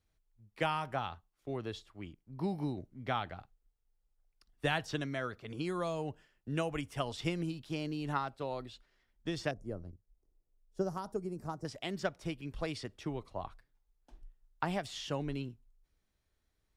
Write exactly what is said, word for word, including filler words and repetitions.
gaga for this tweet. Goo goo gaga. That's an American hero. Nobody tells him he can't eat hot dogs. This, that, the other thing. So the hot dog eating contest ends up taking place at two o'clock. I have so many